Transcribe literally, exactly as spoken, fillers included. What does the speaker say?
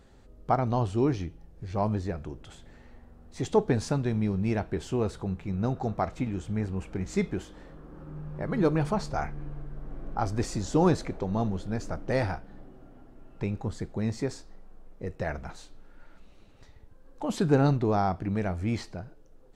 Para nós hoje, jovens e adultos, se estou pensando em me unir a pessoas com quem não compartilho os mesmos princípios, é melhor me afastar. As decisões que tomamos nesta terra têm consequências eternas. Considerando à primeira vista,